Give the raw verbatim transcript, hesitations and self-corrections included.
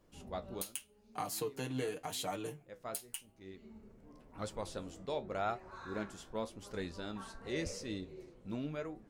os quatro anos. Àsọtẹ́lẹ̀ àṣálẹ́ é fazer com que nós possamos dobrar durante os próximos três anos esse número